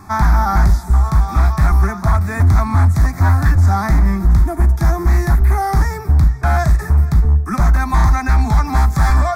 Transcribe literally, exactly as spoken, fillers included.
Not everybody come and take all the time. No, it can be a crime. Hey. Blow them out and them one more time.